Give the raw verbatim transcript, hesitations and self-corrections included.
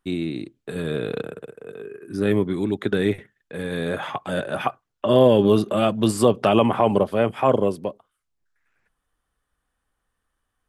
آه، زي ما بيقولوا كده ايه اه ح- اه ح- آه، بز- آه، بالظبط علامة حمراء، فاهم؟ حرص بقى.